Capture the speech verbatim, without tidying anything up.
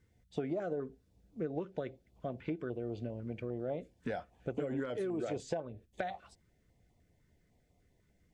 So yeah, there it looked like on paper there was no inventory, right? Yeah. But there, no, you're absolutely it was right. just selling fast.